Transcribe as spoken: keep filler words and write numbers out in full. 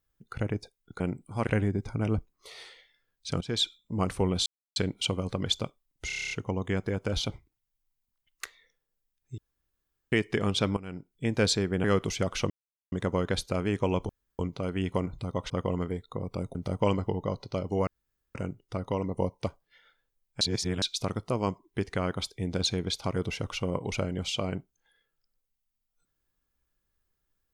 Credit, kreditit hänelle. Se on siis mindfulnessin soveltamista psykologiatieteessä. Retreat on semmoinen intensiivinen harjoitusjakso, mikä voi kestää viikonlopun tai viikon tai kaksi tai kolme viikkoa tai, tai kolme kuukautta tai vuoden tai kolme vuotta. Siis se tarkoittaa vain pitkäaikaista intensiivistä harjoitusjaksoa usein jossain